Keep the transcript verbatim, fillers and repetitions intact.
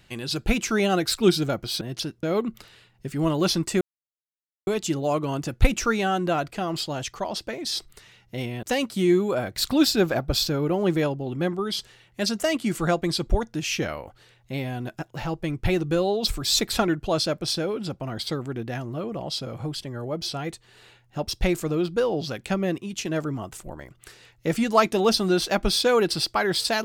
and is a Patreon exclusive episode. If you want to listen to it, you log on to patreon.com slash crawlspace. And thank you, uh, exclusive episode, only available to members. And so thank you for helping support this show and helping pay the bills for six hundred plus episodes up on our server to download. Also hosting our website helps pay for those bills that come in each and every month for me. If you'd like to listen to this episode, it's a Spider Satellite